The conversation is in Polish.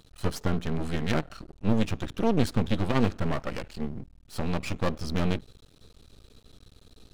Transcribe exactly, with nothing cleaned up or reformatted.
we wstępie mówiłem, jak mówić o tych trudnych, skomplikowanych tematach, jakim są na przykład zmiany